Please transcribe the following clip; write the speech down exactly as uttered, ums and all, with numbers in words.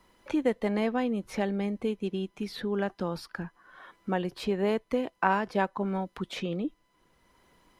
Deteneva inizialmente i diritti sulla Tosca, ma li cedette a Giacomo Puccini.